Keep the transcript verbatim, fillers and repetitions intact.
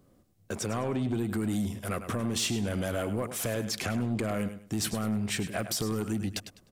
It's an oldie but a goodie, and I promise you, no matter what fads come and go, this one should absolutely be t-